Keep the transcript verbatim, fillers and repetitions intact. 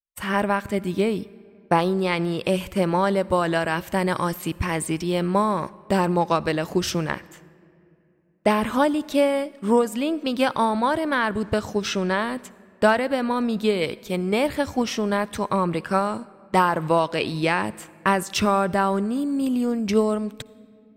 هر وقت دیگه ای. و این یعنی احتمال بالا رفتن آسیب پذیری ما در مقابل خشونت. در حالی که روزلینگ میگه آمار مربوط به خشونت داره به ما میگه که نرخ خشونت تو آمریکا در واقعیت از چهارده و نیم میلیون جرم